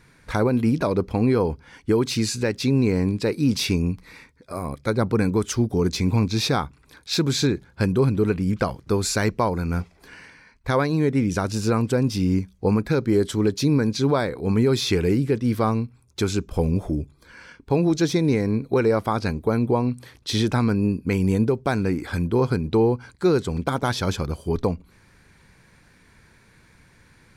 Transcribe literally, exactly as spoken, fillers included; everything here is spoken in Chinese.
台湾离岛的朋友，尤其是在今年在疫情呃，大家不能够出国的情况之下，是不是很多很多的离岛都塞爆了呢？台湾音乐地理杂志这张专辑，我们特别除了金门之外，我们又写了一个地方，就是澎湖。澎湖这些年为了要发展观光，其实他们每年都办了很多很多各种大大小小的活动。